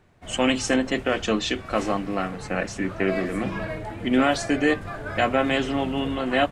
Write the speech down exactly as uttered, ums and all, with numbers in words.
Son iki sene tekrar çalışıp kazandılar mesela istedikleri bölümü. Üniversitede ya ben mezun olduğumda ne